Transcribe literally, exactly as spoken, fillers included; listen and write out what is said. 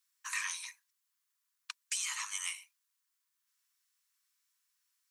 อะไรอ่ะพี่จะทำยังไง